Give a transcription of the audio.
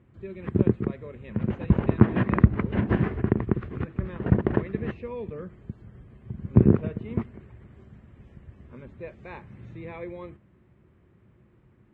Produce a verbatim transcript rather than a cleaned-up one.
Still going to touch if I go to him. Let's say he's standing like this. I'm going to come out the point of his shoulder. I'm going to touch him. I'm going to step back. See how he wants.